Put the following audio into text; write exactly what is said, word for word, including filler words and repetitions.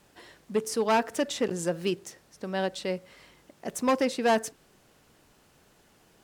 בצורה קצת של זווית, זאת אומרת שעצמות הישיבה